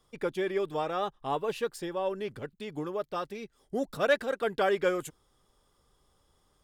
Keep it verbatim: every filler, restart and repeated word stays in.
કચેરીઓ દ્વારા આવશ્યક સેવાઓની ઘટતી ગુણવત્તાથી હું ખરેખર કંટાળી ગયો છું.